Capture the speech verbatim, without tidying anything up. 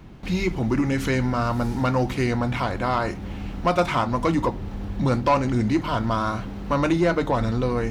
พี่ผมไปดูในเฟรมมามันมันโอเคมันถ่ายได้มาตรฐานมันก็อยู่กับเหมือนตอนอื่นๆที่ผ่านมามันไม่ได้แย่ไปกว่านั้นเลย